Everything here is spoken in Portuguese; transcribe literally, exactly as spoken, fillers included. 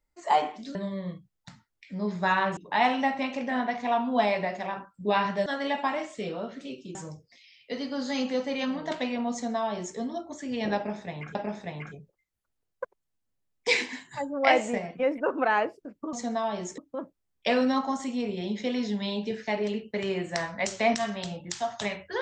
Aí, no, no vaso. Aí ela ainda tem aquele danado daquela moeda, aquela guarda. Quando ele apareceu, eu fiquei aqui. Eu digo, gente, eu teria muito apego emocional a isso. Eu nunca conseguiria andar pra frente. Andar pra frente. As moedinhas do braço. Emocional a isso. Eu não conseguiria. Infelizmente, eu ficaria ali presa eternamente, sofrendo.